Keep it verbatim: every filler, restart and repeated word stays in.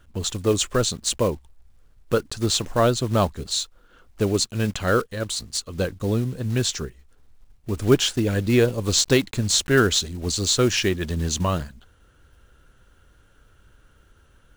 Most of those present spoke, but to the surprise of Malchus, there was an entire absence of that gloom and mystery with which the idea of a state conspiracy was associated in his mind.